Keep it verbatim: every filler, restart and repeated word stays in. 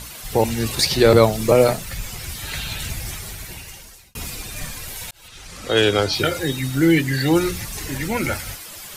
pour emmener tout ce qu'il y avait en bas là. Ouais, là, c'est... Ah, et du bleu et du jaune, et du monde là.